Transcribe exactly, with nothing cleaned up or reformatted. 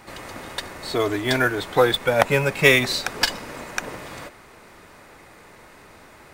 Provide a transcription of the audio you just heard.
So the unit is placed back in the case.